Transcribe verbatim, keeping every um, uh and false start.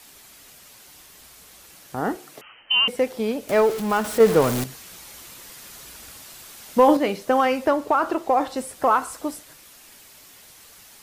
Tá? Esse aqui é o Macedônia. Bom, gente, então aí estão quatro cortes clássicos